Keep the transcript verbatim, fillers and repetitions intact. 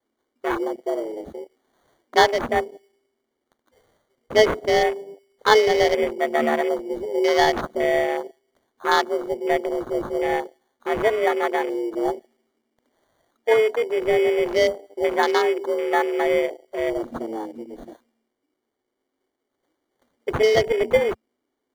rahmetlerimizi dadıklar, döktü, annelerimiz, dedelerimiz bizi üniversite, Hafızlık medresesine hazırlamadan önce uyku düzenimizi ve zaman kullanmayı öğrettiler bize. İçindeki bütün